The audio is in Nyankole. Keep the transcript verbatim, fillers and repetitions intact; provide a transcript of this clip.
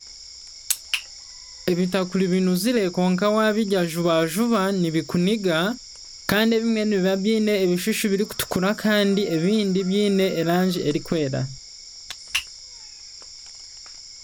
Ebitakuri binuzire kwonka wabirya juba juba nibikuniga kandi ebimwe nibiba biine ebishushu birikutukura kandi ebindi biine erangi erikwera.